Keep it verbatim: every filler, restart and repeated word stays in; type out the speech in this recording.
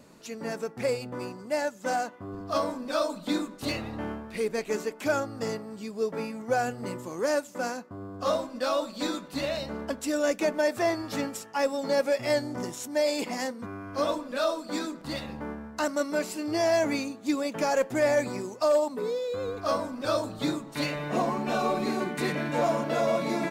You never paid me, never. Oh no, you didn't. Payback is a coming, you will be running forever. Oh no, you didn't. Until I get my vengeance, I will never end this mayhem. Oh no, you didn't. I'm a mercenary, you ain't got a prayer, you owe me. Oh no, you didn't. Oh no, you didn't. Oh no, you